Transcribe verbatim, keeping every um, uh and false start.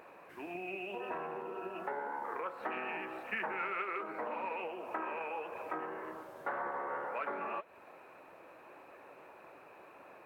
Российские